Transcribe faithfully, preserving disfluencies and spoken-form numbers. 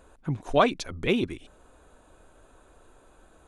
I'm quite a baby.